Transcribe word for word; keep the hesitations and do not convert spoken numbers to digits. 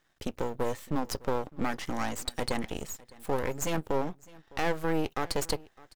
people with multiple marginalized identities. For example, every autistic